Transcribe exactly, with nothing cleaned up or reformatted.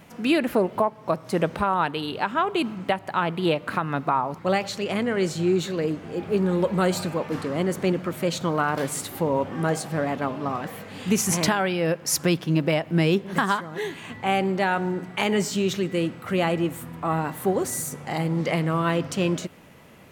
Beautiful cocktail to the party. How did that idea come about? Well, actually, Anna is usually in most of what we do. Anna's been a professional artist for most of her adult life. This is and Taria speaking about me. That's right. And um, Anna's usually the creative uh, force, and, and I tend to